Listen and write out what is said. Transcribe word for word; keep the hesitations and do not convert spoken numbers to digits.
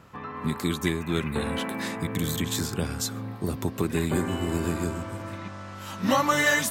Не каждая дворняжка и плюс три разу лапу подает. Мама, я